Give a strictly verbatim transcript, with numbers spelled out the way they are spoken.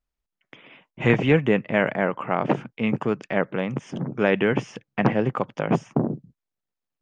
Heavier-than-air aircraft include airplanes, gliders, and helicopters.